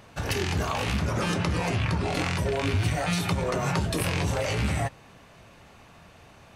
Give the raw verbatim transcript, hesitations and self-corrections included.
Now, call me cash,